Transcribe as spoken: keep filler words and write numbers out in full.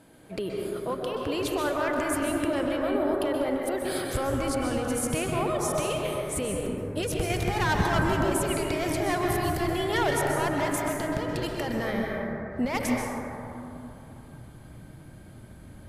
Okay, please forward this link to everyone who can benefit from this knowledge. Stay home, stay safe. इस page पर आपको अपनी basic details जो है वो फिल करनी है और इसके बाद नेक्स्ट बटन पर क्लिक करना है। नेक्स्ट